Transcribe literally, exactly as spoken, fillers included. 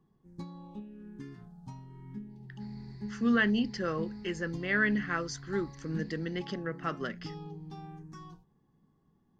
Fulanito is a Merenhouse group from the Dominican Republic.